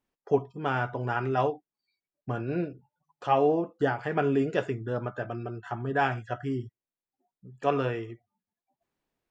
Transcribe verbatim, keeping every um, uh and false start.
ผุดขึ้นมาตรงนั้นแล้วเหมือนเขาอยากให้มันลิงก์กับสิ่งเดิมมาแต่มันมันทำไม่ได้ครับพี่ก็เลย